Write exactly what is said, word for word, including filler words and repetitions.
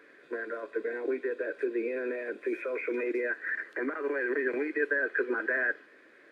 land off the ground. We did that through the internet, through social media. And by the way, the reason we did that is because my dad